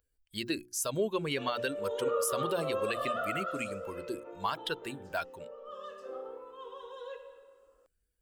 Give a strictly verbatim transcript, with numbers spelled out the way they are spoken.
இது சமூகமயமாதல் மற்றும் சமுதாய உலகில் வினை புரியும் பொழுது மாற்றத்தை உண்டாக்கும்.